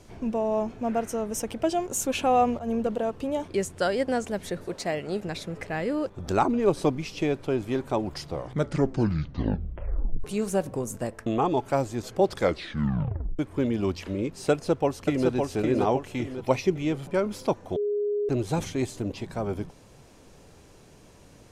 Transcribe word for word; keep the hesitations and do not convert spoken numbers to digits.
bo ma bardzo wysoki poziom. Słyszałam o nim dobre opinie. Jest to jedna z lepszych uczelni w naszym kraju. Dla mnie osobiście to jest wielka uczta. Metropolita. Józef Guzdek. Mam okazję spotkać się z zwykłymi ludźmi. Serce polskiej Serce medycyny, polskiej nauki polskiej właśnie bije w Białymstoku. Zawsze jestem ciekawy.